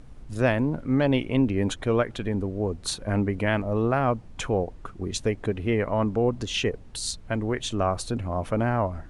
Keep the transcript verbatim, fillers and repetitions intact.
Then many Indians collected in the woods and began a loud talk which they could hear on board the ships, and which lasted half an hour.